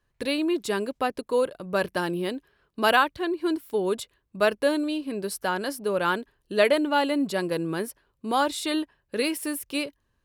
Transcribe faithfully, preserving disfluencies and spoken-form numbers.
ترٛیٚیِمہِ جنگہٕ پتہٕ کوٚر برطانیہن مراٹھن ہُنٛد فوج برطانوی ہندوستانس دوران لڑن والٮ۪ن جنگن منٛز مارشل ریسز کہِ۔